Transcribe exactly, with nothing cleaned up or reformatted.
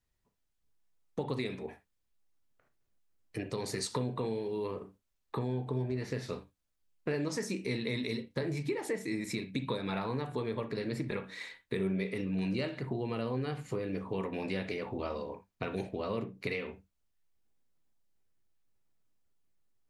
Poco tiempo. Entonces, ¿cómo, cómo, cómo, cómo mides eso? Eh, No sé si el, el, el- ni siquiera sé si, si el pico de Maradona fue mejor que el de Messi, pero, pero el, me- el mundial que jugó Maradona fue el mejor mundial que haya jugado algún jugador, creo.